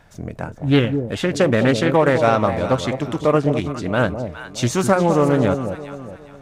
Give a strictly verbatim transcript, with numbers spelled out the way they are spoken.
예. 실제 매매 실거래가 막 몇 억씩 뚝뚝 떨어진 게 있지만 지수상으로는